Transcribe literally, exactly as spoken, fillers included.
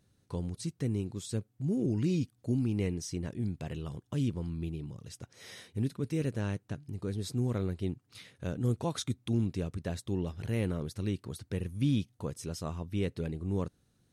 mutta sitten niin kuin se muu liikkuminen siinä ympärillä on aivan minimaalista. Ja nyt kun me tiedetään, että niin kuin esimerkiksi nuorenakin noin kaksikymmentä tuntia pitäisi tulla reenaamista liikkumista per viikko, että sillä saadaan vietyä niin kuin nuorta